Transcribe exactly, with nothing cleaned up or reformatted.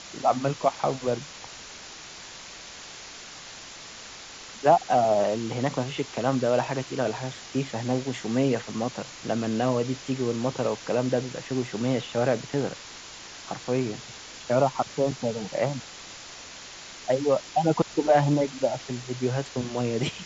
يبقى عمال كحة وبرد. لا آه، اللي هناك مفيش الكلام ده، ولا حاجة تقيلة ولا حاجة خفيفة. هناك غشومية في المطر، لما النوة دي بتيجي والمطر والكلام ده بيبقى فيه غشومية، الشوارع بتغرق حرفيا. الشوارع حرفيا كانت غرقانة. أيوة، أنا كنت بقى هناك بقى في الفيديوهات في المية دي